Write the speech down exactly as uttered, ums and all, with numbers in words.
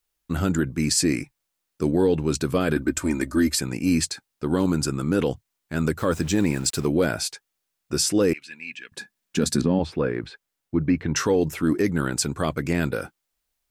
one hundred B C, the world was divided between the Greeks in the east, the Romans in the middle, and the Carthaginians to the west. The slaves in Egypt, just as all slaves, would be controlled through ignorance and propaganda.